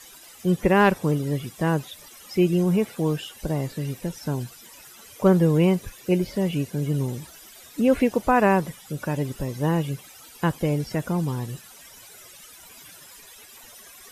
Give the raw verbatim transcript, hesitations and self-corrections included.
Entrar com eles agitados seria um reforço para essa agitação. Quando eu entro, eles se agitam de novo. E eu fico parada, com cara de paisagem, até eles se acalmarem.